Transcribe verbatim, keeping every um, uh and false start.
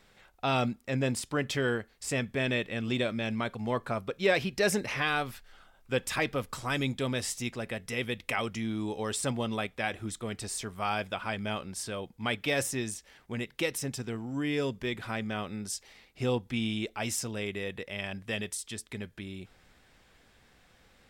Um, and then sprinter Sam Bennett and lead-out man Michael Morkov. But yeah, he doesn't have the type of climbing domestique like a David Gaudu or someone like that who's going to survive the high mountains. So my guess is when it gets into the real big high mountains, he'll be isolated, and then it's just going to be